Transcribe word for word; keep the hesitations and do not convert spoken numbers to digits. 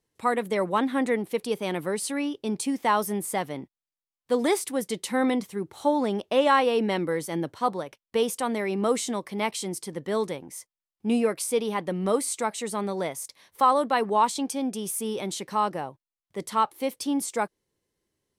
part of their one hundred fiftieth anniversary in two thousand seven. The list was determined through polling A I A members and the public based on their emotional connections to the buildings. New York City had the most structures on the list, followed by Washington, D C and Chicago. The top fifteen structures